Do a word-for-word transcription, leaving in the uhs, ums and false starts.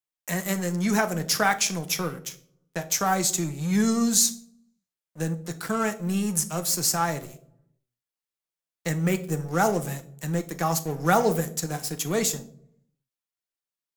and, and then you have an attractional church that tries to use the, the current needs of society and make them relevant and make the gospel relevant to that situation,